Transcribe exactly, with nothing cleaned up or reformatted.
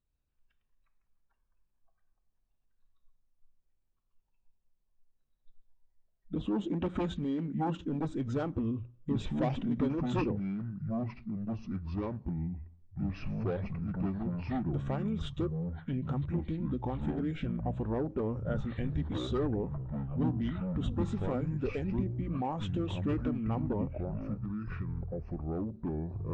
The source interface name used in this example is Fast Ethernet zero. Used in this example is Fast Ethernet zero. The final step in completing the configuration of a router as an N T P server will be to specify the N T P master stratum number. Configuration of a router